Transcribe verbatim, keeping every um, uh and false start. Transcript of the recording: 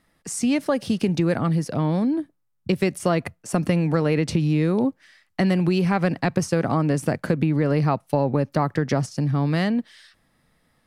see if like he can do it on his own, if it's like something related to you. And then we have an episode on this that could be really helpful with Doctor Justin Homan.